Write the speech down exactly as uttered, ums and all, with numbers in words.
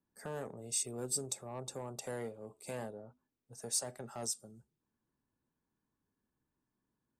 Currently, she lives in Toronto, Ontario, Canada, with her second husband.